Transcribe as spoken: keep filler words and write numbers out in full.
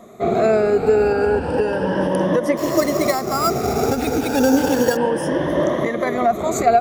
euh, d'objectifs politiques à atteindre, d'objectifs économiques évidemment aussi. Et le pavillon La France est à la